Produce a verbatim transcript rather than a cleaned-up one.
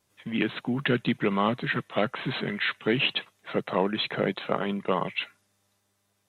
wie es guter diplomatischer Praxis entspricht, Vertraulichkeit vereinbart.